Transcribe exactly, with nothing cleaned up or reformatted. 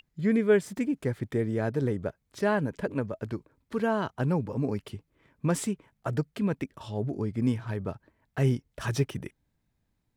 ꯌꯨꯅꯤꯚꯔꯁꯤꯇꯤꯒꯤ ꯀꯦꯐꯦꯇꯦꯔꯤꯌꯥꯗ ꯂꯩꯕ ꯆꯥꯅ-ꯊꯛꯅꯕ ꯑꯗꯨ ꯄꯨꯔꯥ ꯑꯅꯧꯕ ꯑꯃ ꯑꯣꯏꯈꯤ; ꯃꯁꯤ ꯑꯗꯨꯛꯀꯤ ꯃꯇꯤꯛ ꯍꯥꯎꯕ ꯑꯣꯏꯒꯅꯤ ꯍꯥꯏꯕ ꯑꯩ ꯊꯥꯖꯈꯤꯗꯦ꯫